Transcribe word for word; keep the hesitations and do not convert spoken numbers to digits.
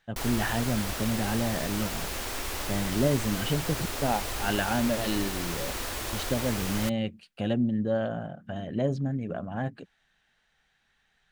كل حاجة معتمدة على اللغة. فلازم عشان تطلع على عمل، تشتغل هناك، كلام من ده، فلازم يبقى معاك